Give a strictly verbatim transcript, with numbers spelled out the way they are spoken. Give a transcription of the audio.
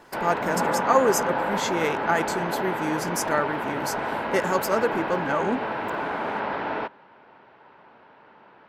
Podcasters always appreciate iTunes reviews and star reviews. It helps other people know